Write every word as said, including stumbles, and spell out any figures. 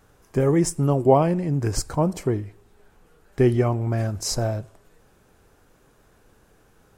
"There is no wine in this country," the young man said.